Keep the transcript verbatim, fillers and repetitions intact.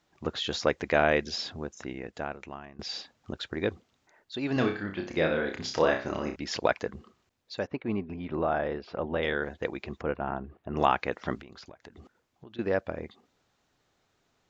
Looks just like the guides with the dotted lines. Looks pretty good. So even though we grouped it together, it can still accidentally be selected. So I think we need to utilize a layer that we can put it on and lock it from being selected. We'll do that by